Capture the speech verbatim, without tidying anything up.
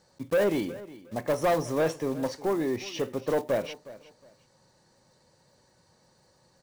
імперії наказав звести в Московію ще Петро Перший.